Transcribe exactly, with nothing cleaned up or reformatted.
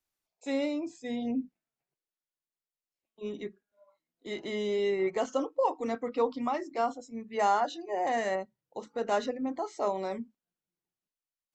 Sim, sim. E, e- e- e gastando pouco, né? Porque o que mais gasta assim, em viagem é hospedagem e alimentação, né?